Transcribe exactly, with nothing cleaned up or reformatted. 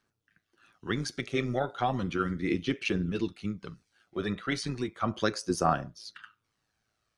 Rings became more common during the Egyptian Middle Kingdom, with increasingly complex designs.